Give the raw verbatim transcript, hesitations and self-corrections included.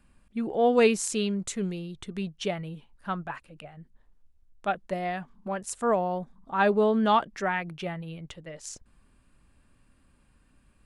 You always seemed to me to be Jenny come back again. But there, once for all, I will not drag Jenny into this.